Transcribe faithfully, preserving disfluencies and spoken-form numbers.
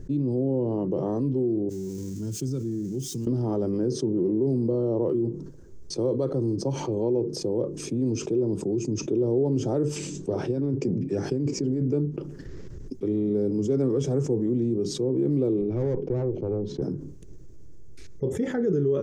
إن هو بقى عنده نافذة بيبص منها على الناس وبيقول لهم بقى رأيه، سواء بقى كان صح غلط، سواء في مشكلة ما فيهوش مشكلة. هو مش عارف أحيانا ك- أحيان كتير جدا المذيع ده مبيبقاش عارف هو بيقول ايه، بس هو بيملى الهوا بتاعه وخلاص يعني. طب في حاجة دلوقتي